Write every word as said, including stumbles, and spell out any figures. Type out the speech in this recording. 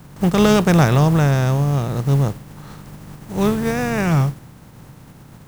มันก็เลิกไปหลายรอบแล้วอะแล้วก็แบบโอ๊ยแย่